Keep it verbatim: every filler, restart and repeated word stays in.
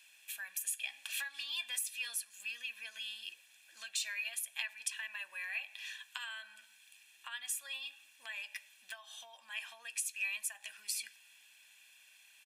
firms the skin. For me, this feels really, really luxurious every time I wear it. Um, honestly, like the whole, my whole experience at the Hoosuit